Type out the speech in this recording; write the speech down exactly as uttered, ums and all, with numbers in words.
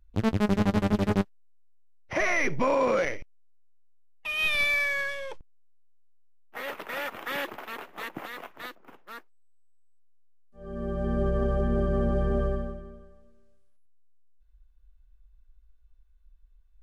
Hey, boy!